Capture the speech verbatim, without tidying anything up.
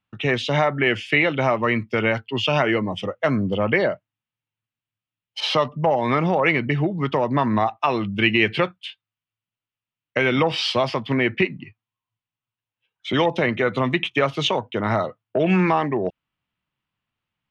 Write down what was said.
okej, okay, så här blev fel, det här var inte rätt och så här gör man för att ändra det. Så att barnen har inget behov av att mamma aldrig är trött. Eller låtsas att hon är pigg. Så jag tänker att de viktigaste sakerna här, om man då